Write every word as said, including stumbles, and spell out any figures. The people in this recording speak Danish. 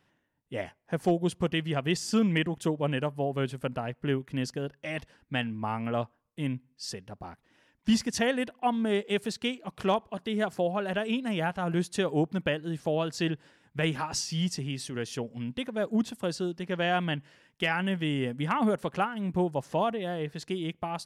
ja, have fokus på det, vi har vidst siden midt oktober netop, hvor Virgil van Dijk blev knæskadet, at man mangler en centerback. Vi skal tale lidt om uh, F S G og Klopp og det her forhold. Er der en af jer, der har lyst til at åbne ballet i forhold til, hvad I har at sige til hele situationen? Det kan være utilfredshed, det kan være, at man gerne vil... Vi har hørt forklaringen på, hvorfor det er, at F S G ikke bare